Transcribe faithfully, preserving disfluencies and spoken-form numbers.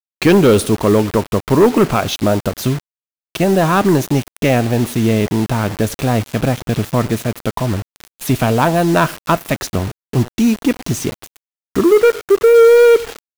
Kinder ist sogar laut Doktor Progelpeichmann dazu. Kinder haben es nicht gern, wenn sie jeden Tag das gleiche Brechmittel vorgesetzt bekommen. Sie verlangen nach Abwechslung. Und die gibt es jetzt.